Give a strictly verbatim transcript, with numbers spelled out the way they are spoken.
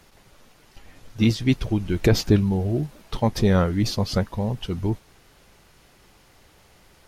dix-huit route de Castelmaurou, trente et un, huit cent cinquante, Beaupuy